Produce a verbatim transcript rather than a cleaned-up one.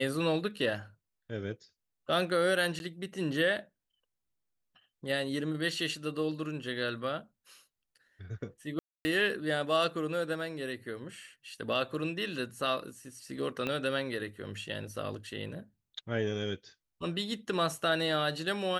Mezun olduk ya. Evet. Kanka öğrencilik bitince yani yirmi beş yaşı da doldurunca galiba sigortayı yani Bağkur'unu ödemen gerekiyormuş. İşte Bağkur'un değil de sağ, sigortanı ödemen gerekiyormuş yani sağlık şeyini. Aynen evet. Lan bir gittim hastaneye acile muayene